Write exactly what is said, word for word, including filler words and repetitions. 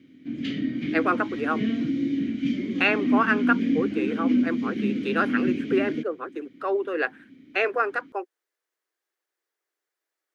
Em có ăn cắp của chị không? Em có ăn cắp của chị không? Em hỏi chị, chị nói thẳng đi. Bây giờ em chỉ cần hỏi chị một câu thôi là em có ăn cắp con